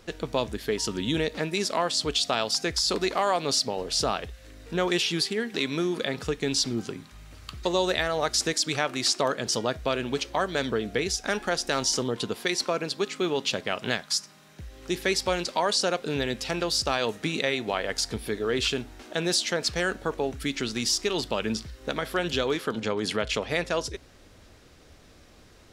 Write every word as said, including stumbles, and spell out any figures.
above the face of the unit, and these are Switch style sticks, so they are on the smaller side. No issues here, they move and click in smoothly. Below the analog sticks we have the start and select button, which are membrane based and press down similar to the face buttons, which we will check out next. The face buttons are set up in the Nintendo style B A Y X configuration, and this transparent purple features the Skittles buttons that my friend Joey from Joey's Retro Handhelds